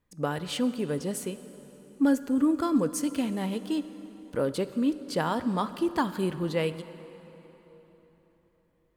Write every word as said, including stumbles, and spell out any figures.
بارشوں کی وجہ سے مزدوروں کا مجھ سے کہنا ہے کہ پروجیکٹ میں چار ماہ کی تاخیر ہو جائے گی۔